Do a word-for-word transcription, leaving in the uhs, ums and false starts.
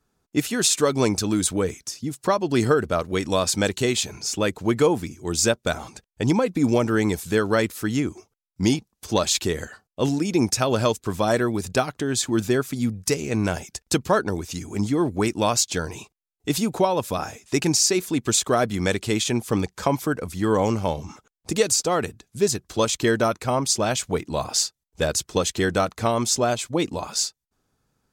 If you're struggling to lose weight, you've probably heard about weight loss medications like Wegovy or Zepbound, and you might be wondering if they're right for you. Meet PlushCare, a leading telehealth provider with doctors who are there for you day and night to partner with you in your weight loss journey. If you qualify, they can safely prescribe you medication from the comfort of your own home. To get started, visit plushcare.com slash weight loss. That's plushcare.com slash weight loss.